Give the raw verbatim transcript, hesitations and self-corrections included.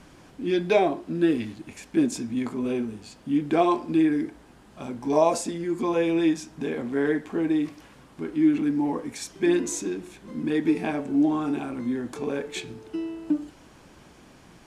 You don't need expensive ukuleles. You don't need a, a glossy ukuleles. They are very pretty, but usually more expensive. Maybe have one out of your collection.